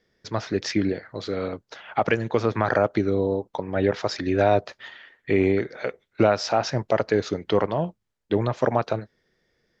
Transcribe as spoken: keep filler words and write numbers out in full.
es más flexible, o sea, aprenden cosas más rápido, con mayor facilidad, eh, las hacen parte de su entorno de una forma tan